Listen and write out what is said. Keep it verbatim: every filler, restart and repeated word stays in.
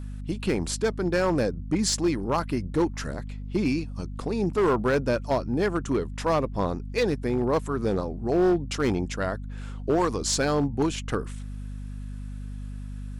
He came stepping down that beastly rocky goat track, he, a clean thoroughbred that ought never to have trod upon anything rougher than a rolled training track or the sound bush turf.